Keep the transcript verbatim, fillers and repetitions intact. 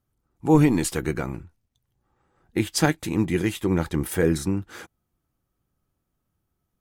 »Wohin ist er gegangen?« Ich zeigte ihm die Richtung nach dem Felsen